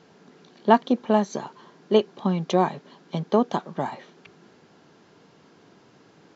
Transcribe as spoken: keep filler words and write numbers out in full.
Lucky Plaza Lakepoint Drive and Toh Tuck Drive